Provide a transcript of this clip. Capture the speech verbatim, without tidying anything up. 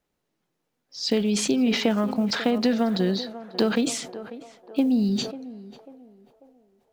Celui-ci lui fait rencontrer deux vendeuses, Doris et Milly.